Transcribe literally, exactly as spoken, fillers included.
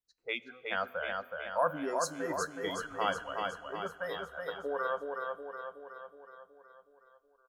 Cajun Cafe, R V O's favorite Cajun hideaway, in the corner of